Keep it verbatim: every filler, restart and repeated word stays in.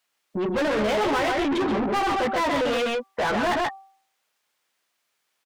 இவ்வளவு நேரம் மழை பெஞ்சு முன்பாக கட்டாகலையே.